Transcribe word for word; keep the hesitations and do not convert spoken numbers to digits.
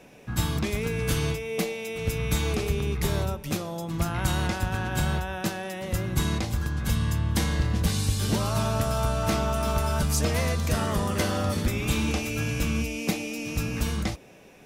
Make up your mind. What's it gonna be?